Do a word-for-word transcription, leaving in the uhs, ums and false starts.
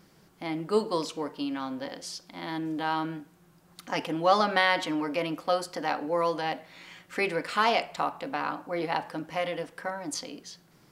And Google's working on this. And um, I can well imagine we're getting close to that world that Friedrich Hayek talked about, where you have competitive currencies.